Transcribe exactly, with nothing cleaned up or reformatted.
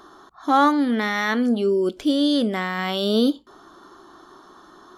ห้องน้ำอยู่ที่ไหน